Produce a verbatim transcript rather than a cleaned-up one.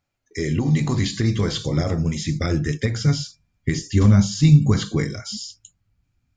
El único distrito escolar municipal de Texas gestiona cinco escuelas.